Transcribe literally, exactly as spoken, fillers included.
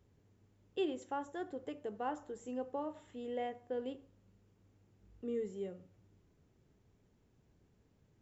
it is faster to take the bus to Singapore Philatelic Museum